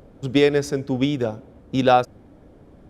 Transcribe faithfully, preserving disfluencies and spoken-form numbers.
bienes en tu vida y las